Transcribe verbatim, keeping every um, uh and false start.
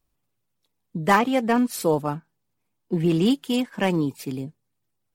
Дарья Донцова. Великие хранители.